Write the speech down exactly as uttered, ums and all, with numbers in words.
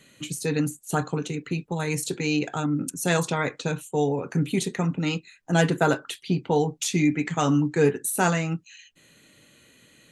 interested in psychology of people. I used to be um, sales director for a computer company, and I developed people to become good at selling.